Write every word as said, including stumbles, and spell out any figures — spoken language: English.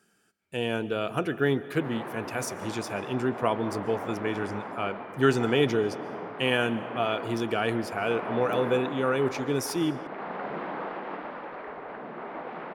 And uh, Hunter Greene could be fantastic. He's just had injury problems in both of his majors and uh, years in the majors, and uh, he's a guy who's had a more elevated E R A, which you're going to see